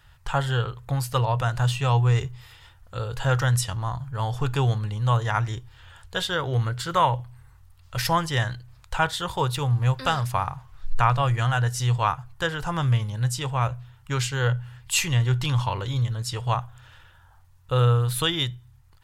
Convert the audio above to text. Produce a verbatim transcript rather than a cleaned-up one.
他是公司的老板，他需要为呃他要赚钱嘛，然后会给我们领导的压力。但是我们知道双减他之后就没有办法达到原来的计划、嗯、但是他们每年的计划又是去年就定好了一年的计划，呃，所以